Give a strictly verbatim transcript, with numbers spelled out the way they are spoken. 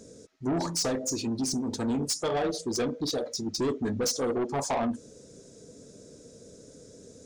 Buch zeigt sich in diesem Unternehmensbereich für sämtliche Aktivitäten in Westeuropa verantwortlich.